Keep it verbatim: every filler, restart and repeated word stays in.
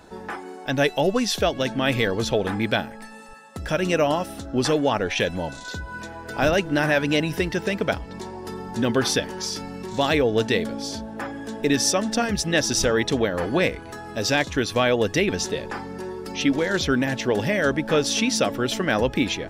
And I always felt like my hair was holding me back. Cutting it off was a watershed moment. I like not having anything to think about. Number six. Viola Davis. It is sometimes necessary to wear a wig, as actress Viola Davis did. She wears her natural hair because she suffers from alopecia.